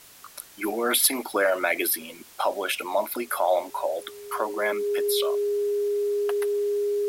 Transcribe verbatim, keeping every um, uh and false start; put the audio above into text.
Your Sinclair magazine published a monthly column called Program Pit Stop.